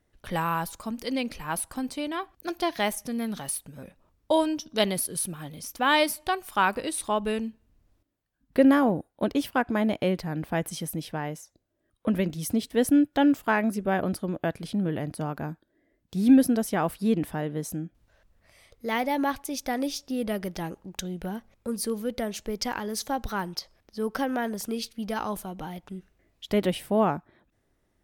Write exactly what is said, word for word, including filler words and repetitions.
Glas kommt in den Glascontainer und der Rest in den Restmüll. Und wenn es es mal nicht weiß, dann frage ich Robin. Genau, und ich frage meine Eltern, falls ich es nicht weiß. Und wenn die es nicht wissen, dann fragen sie bei unserem örtlichen Müllentsorger. Die müssen das ja auf jeden Fall wissen. Leider macht sich da nicht jeder Gedanken drüber und so wird dann später alles verbrannt. So kann man es nicht wieder aufarbeiten. Stellt euch vor,